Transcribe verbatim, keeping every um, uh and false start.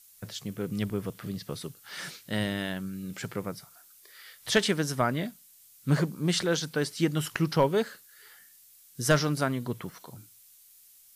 też nie były, nie były w odpowiedni sposób e, przeprowadzone. Trzecie wyzwanie, my, myślę, że to jest jedno z kluczowych, zarządzanie gotówką.